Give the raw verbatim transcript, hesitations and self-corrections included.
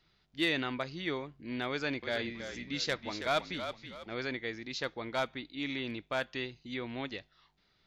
Je, namba hiyo ninaweza nikaizidisha kwa ngapi? Naweza nikaizidisha kwa ngapi ili nipate hiyo moja?